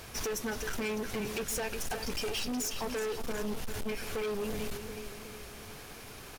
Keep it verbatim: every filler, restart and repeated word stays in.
does not claim any exact applications other than reframing.